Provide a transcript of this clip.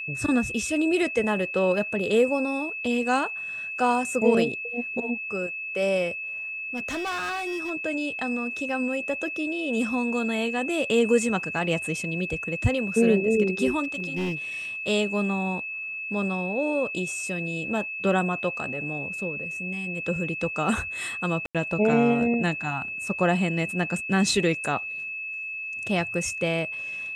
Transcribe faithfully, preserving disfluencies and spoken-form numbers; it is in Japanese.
そうなんです。一緒に見るってなると、やっぱり英語の映画がすえー、ごい多くって、まあ、たまに本当にあの気が向いた時に日本語の映画で英語字幕があるやつ一緒に見てくれたりもうんするんですけど、基うん本的にうんうん英語のものを一緒に、まあ、ドラマとかでもそうですね、ネトフリとかアマプラとうん。か、えー、なんかそこら辺のやつ、なんか何種類か契約して